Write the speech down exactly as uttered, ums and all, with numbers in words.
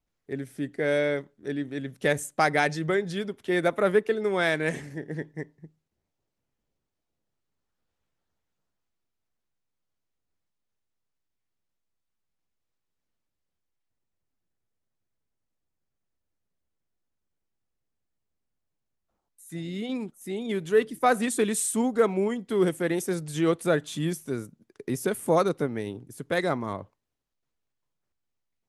Ele fica. Ele, ele quer se pagar de bandido, porque dá pra ver que ele não é, né? Sim, sim, e o Drake faz isso, ele suga muito referências de outros artistas. Isso é foda também. Isso pega mal.